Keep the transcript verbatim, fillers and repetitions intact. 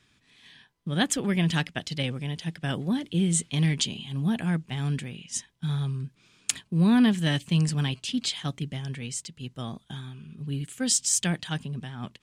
Well, that's what we're going to talk about today. We're going to talk about what is energy and what are boundaries. Um, one of the things when I teach healthy boundaries to people, um, we first start talking about